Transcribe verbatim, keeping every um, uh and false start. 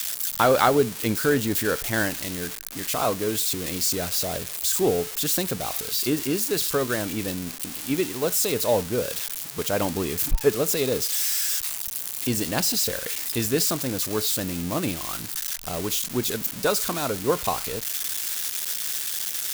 I, I would encourage you, if you're a parent and your your child goes to an A C S I school, just think about this. Is is this program even, even let's say it's all good, which I don't believe, but let's say it is. Is it necessary? Is this something that's worth spending money on, uh, which which does come out of your pocket?